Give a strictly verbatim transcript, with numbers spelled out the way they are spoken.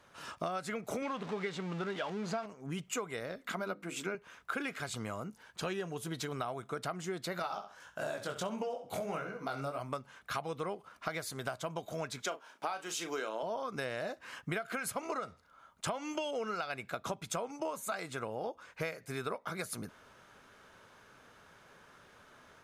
어, 지금 콩으로 듣고 계신 분들은 영상 위쪽에 카메라 표시를 클릭하시면 저희의 모습이 지금 나오고 있고요. 잠시 후에 제가 에, 저 전보 콩을 만나러 한번 가보도록 하겠습니다. 전보 콩을 직접 봐주시고요. 네, 미라클 선물은 전보 오늘 나가니까 커피 전보 사이즈로 해드리도록 하겠습니다.